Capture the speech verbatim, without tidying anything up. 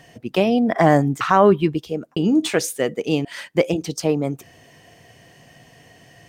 began and how you became interested in the entertainment